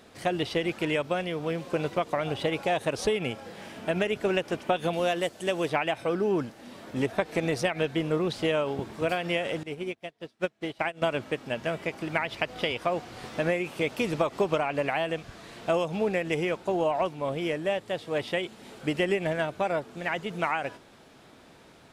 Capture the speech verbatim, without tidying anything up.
خلي الشريك الياباني ويمكن نتوقع أنه شريك آخر صيني. أمريكا ولا تتفهم ولا تلوج على حلول لفك النزاع ما بين روسيا وأوكرانيا اللي هي كانت تسبب في إشعال نار الفتنة. دونك ما عادش حتى شيء خوف. أمريكا كذبة كبرى على العالم، أوهمونا اللي هي قوة عظمى وهي لا تسوى شيء، بدليل أنها فرت من عديد معارك.